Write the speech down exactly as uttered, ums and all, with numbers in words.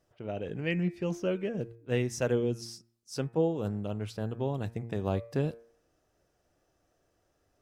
about it. It made me feel so good. They said it was simple and understandable, and I think they liked it.